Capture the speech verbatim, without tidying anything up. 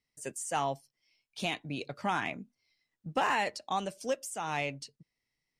itself can't be a crime. But on the flip side,